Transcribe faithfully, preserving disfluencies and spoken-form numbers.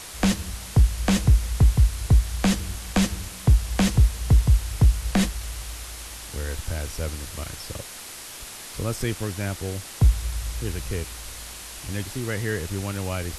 Whereas pad seven is by itself. So let's say, for example, here's a kick. And you can see right here, if you're wondering why these